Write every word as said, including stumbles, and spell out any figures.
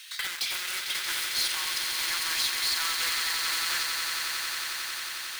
Continue to be installed in the anniversary celebration.